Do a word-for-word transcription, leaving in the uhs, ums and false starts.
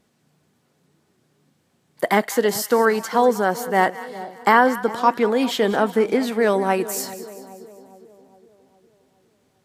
The Exodus story tells us that as the population of the Israelites